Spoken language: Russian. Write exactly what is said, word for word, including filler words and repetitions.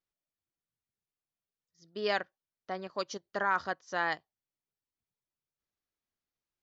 сбер таня хочет трахаться